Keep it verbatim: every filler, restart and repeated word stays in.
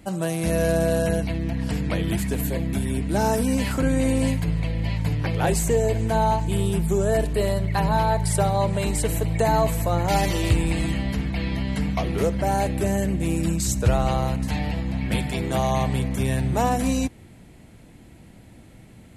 My liefde vir U bly groei. Ek luister na U woord en ek sal mense vertel van U. Al loop ek in die straat met die naam teen my